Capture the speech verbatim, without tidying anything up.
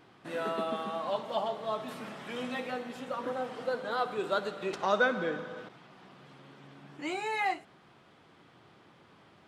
Ya Allah Allah, biz düğüne gelmişiz, amına burada ne yapıyoruz? Hadi düğün... Adem Bey. Reis!